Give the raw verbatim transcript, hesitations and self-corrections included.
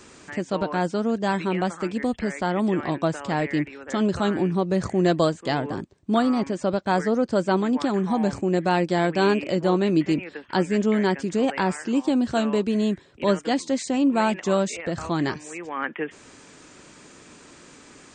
حساب غذا رو در همبستگی با پسرامون آغاز کردیم چون می‌خوایم اونها به خونه بازگردن. ما این اعتصاب غذا رو تا زمانی که اونها به خونه برگردند ادامه میدیم. از این رو نتیجه اصلی که می‌خوایم ببینیم بازگشت شین و جاش به خانه است.